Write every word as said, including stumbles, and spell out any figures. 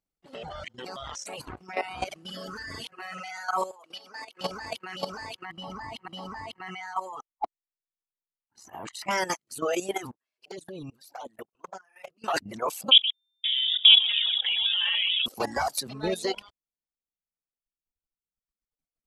You stay right, me like my meow, me like, me like, me like, me like, me like my meow. Совершенно злоедов, каждую инстанту, with lots of music.